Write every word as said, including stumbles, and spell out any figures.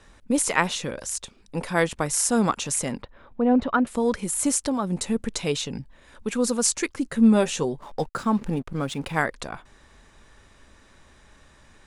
Mister Ashurst, encouraged by so much assent, went on to unfold his system of interpretation, which was of a strictly commercial or company-promoting character.